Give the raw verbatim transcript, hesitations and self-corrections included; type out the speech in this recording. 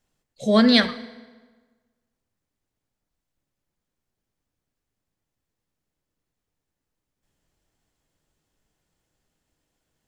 鸵鸟。